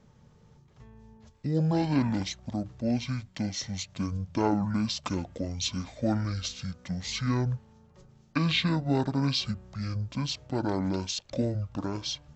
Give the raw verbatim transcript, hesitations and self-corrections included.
Uno de los propósitos sustentables que aconsejó la institución es llevar recipientes para las compras